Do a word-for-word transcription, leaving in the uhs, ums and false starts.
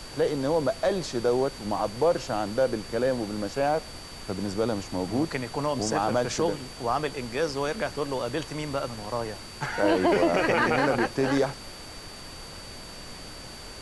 تلاقي ان هو ما قالش دوت وما عبرش عن ده بالكلام وبالمشاعر، فبالنسبه لها مش موجود. ممكن يكون هو مسافر في شغل وعامل انجاز وهو يرجع تقول له قابلت مين بقى من ورايا. ايوه هنا بيبتدي